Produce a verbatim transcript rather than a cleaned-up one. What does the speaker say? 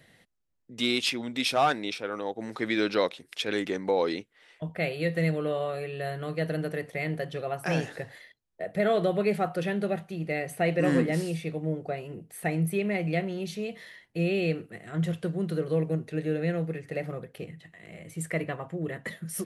dieci undici anni c'erano comunque i videogiochi, c'era il Game Boy. Ok, io tenevo lo- il Nokia trentatré trenta, giocava a Eh, Snake. Eh, però dopo che hai fatto cento partite, stai però con gli mm, amici comunque, in- stai insieme agli amici e eh, a un certo punto te lo tolgono, te lo toglievano pure il telefono perché cioè, eh, si scaricava pure.